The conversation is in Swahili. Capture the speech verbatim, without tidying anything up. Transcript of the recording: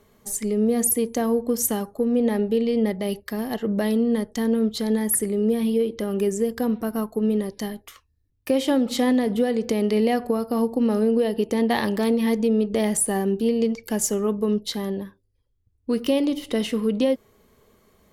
asilimia sita, huku saa kumi na mbili na dakika arobaini na tano mchana asilimia hiyo itaongezeka mpaka kumi na tatu. Kesho mchana jua litaendelea kuwaka huku mawingu yakitanda angani hadi mida ya saa mbili kasorobo mchana. Wikendi tutashuhudia